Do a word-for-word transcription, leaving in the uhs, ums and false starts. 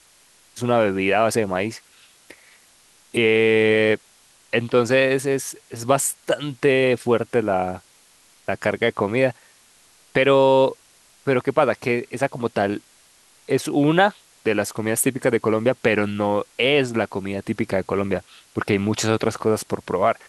Es una bebida a base de maíz. Eh, entonces es, es bastante fuerte la, la carga de comida. Pero, pero ¿qué pasa? Que esa como tal es una de las comidas típicas de Colombia, pero no es la comida típica de Colombia, porque hay muchas otras cosas por probar.